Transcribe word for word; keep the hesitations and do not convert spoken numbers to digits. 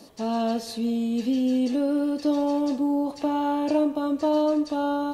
a suivi le tambour, param pam pam pam.